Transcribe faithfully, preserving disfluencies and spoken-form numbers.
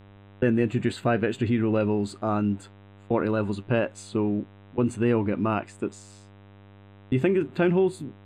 Then they introduce five extra hero levels and forty levels of pets, so once they all get maxed, it's... Do you think that Town Hall's